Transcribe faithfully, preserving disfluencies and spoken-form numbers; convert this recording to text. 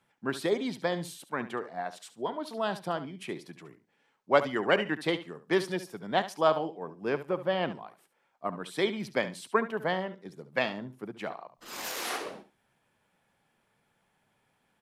Mercedes-Benz Sprinter asks, when was the last time you chased a dream? Whether you're ready to take your business to the next level or live the van life, a Mercedes-Benz Sprinter van is the van for the job.